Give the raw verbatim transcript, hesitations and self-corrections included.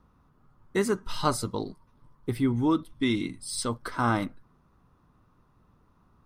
Is it possible, if you would be so kind.